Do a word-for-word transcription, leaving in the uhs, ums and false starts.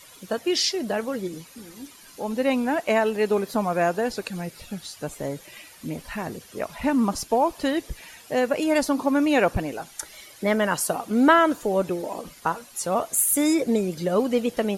Utan att vi skyddar vår hy. Mm. Om det regnar eller är dåligt sommarväder så kan man ju trösta sig med ett härligt ja, hemmaspa typ. Eh, vad är det som kommer mer då, Pernilla? Nej men alltså, man får då alltså C-Miglow, det är vitamin